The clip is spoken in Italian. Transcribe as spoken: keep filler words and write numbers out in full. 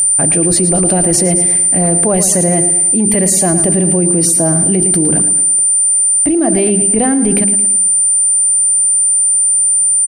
Così valutate se eh, può essere interessante per voi questa lettura. Prima dei grandi